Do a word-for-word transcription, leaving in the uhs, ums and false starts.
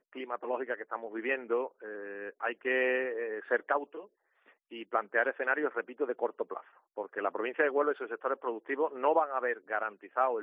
climatológica que estamos viviendo, eh, hay que eh, ser cautos y plantear escenarios, repito, de corto plazo, porque la provincia de Huelva y sus sectores productivos no van a ver garantizado el